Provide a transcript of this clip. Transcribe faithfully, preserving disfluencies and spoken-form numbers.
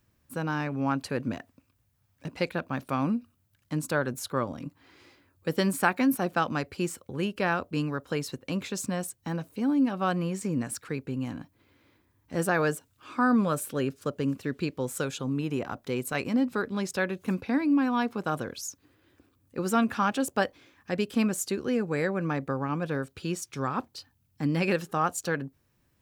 than I want to admit. I picked up my phone and started scrolling. Within seconds, I felt my peace leak out, being replaced with anxiousness and a feeling of uneasiness creeping in. As I was harmlessly flipping through people's social media updates, I inadvertently started comparing my life with others. It was unconscious, but I became astutely aware when my barometer of peace dropped and negative thoughts started